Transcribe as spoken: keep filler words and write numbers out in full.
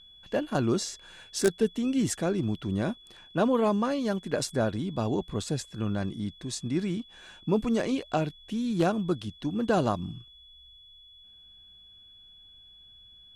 dan halus serta tinggi sekali mutunya, namun ramai yang tidak sedari bahawa proses tenunan itu sendiri mempunyai arti yang begitu mendalam.